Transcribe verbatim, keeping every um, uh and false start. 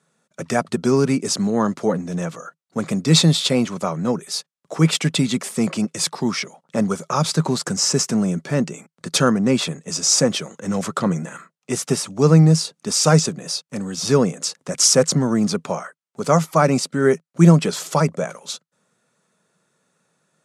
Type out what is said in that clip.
Adaptability is more important than ever. When conditions change without notice, quick strategic thinking is crucial, and with obstacles consistently impending, determination is essential in overcoming them. It's this willingness, decisiveness, and resilience that sets Marines apart. With our fighting spirit, we don't just fight battles.